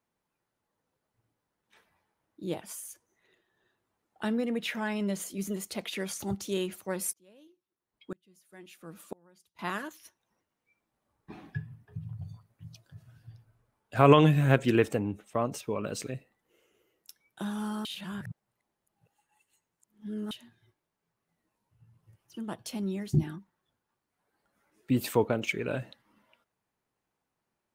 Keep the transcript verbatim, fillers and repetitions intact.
Yes. I'm gonna be trying this using this texture Sentier Forestier, which is French for forest path. How long have you lived in France for, Leslie? Uh, shock. It's been about ten years now. Beautiful country, though.